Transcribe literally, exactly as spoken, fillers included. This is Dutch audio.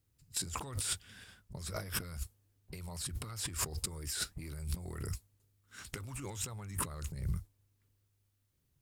sinds kort onze eigen emancipatie voltooid hier in het noorden. Dat moet u ons dan maar niet kwalijk nemen.